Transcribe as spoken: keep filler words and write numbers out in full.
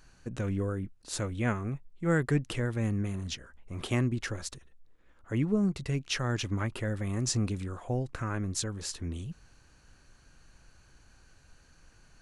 Though you're so young, you are a good caravan manager and can be trusted. Are you willing to take charge of my caravans and give your whole time and service to me?"